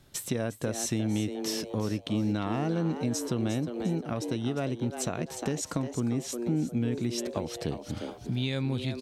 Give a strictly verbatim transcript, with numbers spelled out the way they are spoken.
Ja, dass sie mit originalen Instrumenten aus der jeweiligen Zeit des Komponisten möglichst auftreten. Wir